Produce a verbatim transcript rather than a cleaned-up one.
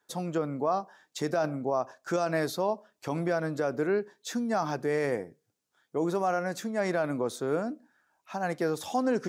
성전과 제단과 그 안에서 경배하는 자들을 측량하되, 여기서 말하는 측량이라는 것은 하나님께서 선을